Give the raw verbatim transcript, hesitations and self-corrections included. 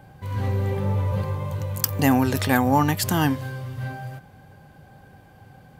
Then we'll declare war next time.